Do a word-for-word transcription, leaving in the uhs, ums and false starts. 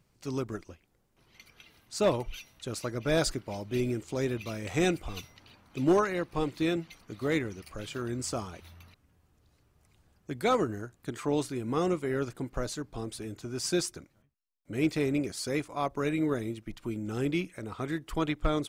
deliberately. So, just like a basketball being inflated by a hand pump, the more air pumped in, the greater the pressure inside. The governor controls the amount of air the compressor pumps into the system, maintaining a safe operating range between ninety and one hundred twenty pounds